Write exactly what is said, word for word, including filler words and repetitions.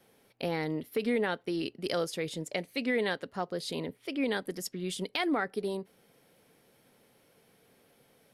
and figuring out the, the illustrations and figuring out the publishing and figuring out the distribution and marketing.